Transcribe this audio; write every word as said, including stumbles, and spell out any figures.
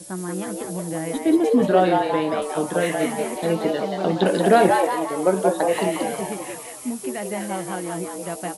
Samanya untuk menggait. بس اسمه درايف باين او درايفنج حاجه كده او درا- درايف يعني برضه حاجات ال- Mungkin ada hal-hal yang dapat